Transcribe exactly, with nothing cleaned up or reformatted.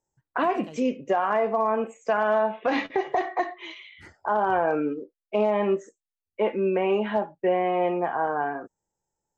I deep dive on stuff. um, and it may have been, uh,